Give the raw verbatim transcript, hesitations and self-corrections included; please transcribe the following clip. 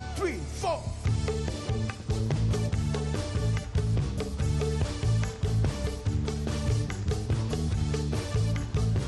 three, four.